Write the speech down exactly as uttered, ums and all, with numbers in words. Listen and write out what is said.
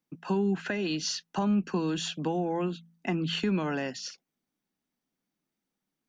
Po-face, pompous, bored, and humorless.